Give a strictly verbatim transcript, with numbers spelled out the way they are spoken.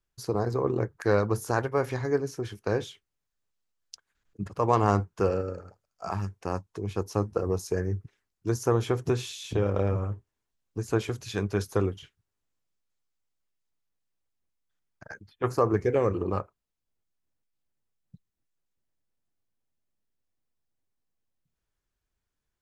بس انا عايز اقول لك، آه، بس عارف بقى في حاجه لسه ما شفتهاش. انت طبعا هت هت, هت مش هتصدق، بس يعني لسه ما شفتش آه، لسه ما شفتش انترستيلر. انت شفته قبل كده ولا لا؟